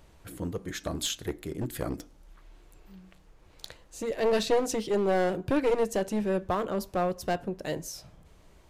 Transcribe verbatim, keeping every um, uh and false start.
von der Bestandsstrecke entfernt. Sie engagieren sich in der Bürgerinitiative Bahnausbau zwei Punkt eins.